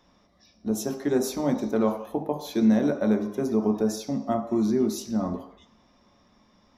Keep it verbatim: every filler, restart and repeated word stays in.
La circulation était alors proportionnelle à la vitesse de rotation imposée au cylindre.